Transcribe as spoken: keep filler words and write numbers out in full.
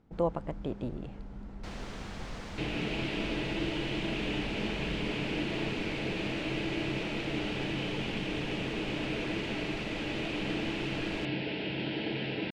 ตัวปกติดี